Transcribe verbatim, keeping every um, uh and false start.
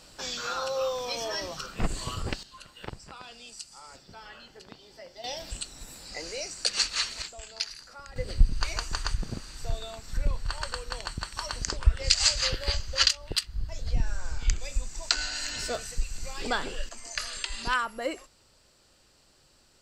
This one. Star needs, uh, star needs to be inside there. And this. So no card. This. So no screw. All don't know. How to put like this. All don't know. Don't know. Hey yeah. When you cook. So. Bye. Bye.